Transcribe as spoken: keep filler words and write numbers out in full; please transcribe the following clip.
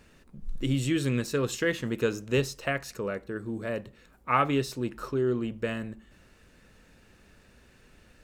he's using this illustration because this tax collector, who had obviously clearly been